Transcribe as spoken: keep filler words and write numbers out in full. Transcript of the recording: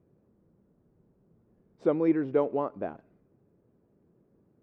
Some leaders don't want that.